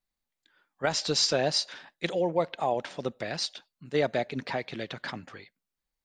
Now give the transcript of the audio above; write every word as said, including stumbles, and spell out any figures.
Rastus says it all worked out for the best, they are back in calculator country.